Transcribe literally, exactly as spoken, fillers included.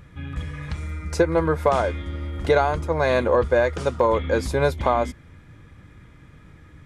Tip number five. Get onto land or back in the boat as soon as possible.